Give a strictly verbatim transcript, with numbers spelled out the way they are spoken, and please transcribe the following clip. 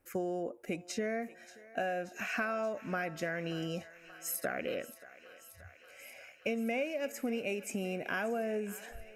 full picture of how my journey started. In May of twenty eighteen, I was